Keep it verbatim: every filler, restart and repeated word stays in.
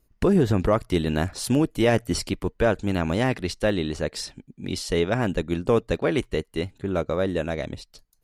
Põhjus on praktiline, smuuti jäätis kipub pealt minema jääkristalliliseks, mis ei vähenda küll toote kvaliteeti, küll aga väljanägemist.